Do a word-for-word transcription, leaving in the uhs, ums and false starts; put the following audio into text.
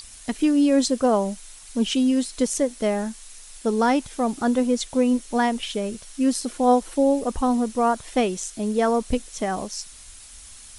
A few years ago, when she used to sit there, the light from under his green lampshade used to fall full upon her broad face and yellow pigtails.